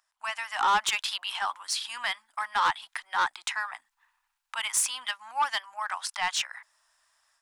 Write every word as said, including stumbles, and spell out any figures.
Whether the object he beheld was human or not he could not determine, but it seemed of more than mortal stature.